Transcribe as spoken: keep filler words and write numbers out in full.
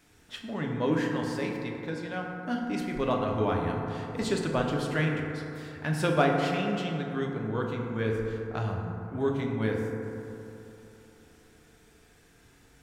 much more emotional safety because, you know, eh, these people don't know who I am. It's just a bunch of strangers. And so by changing the group and working with, um, working with